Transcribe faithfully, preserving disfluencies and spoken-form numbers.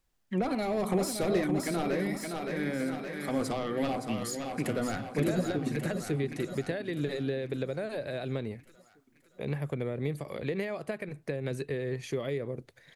لا انا هو خلاص السؤال يعني كان على ايه؟ آه خلاص على الوضع في مصر انت تمام كده. لا لا مش الاتحاد السوفيتي، بالتالي اللي اللي اللي بناه آه، المانيا. لان احنا كنا مرميين في... لان هي وقتها كانت نز... آه، شيوعيه برضه.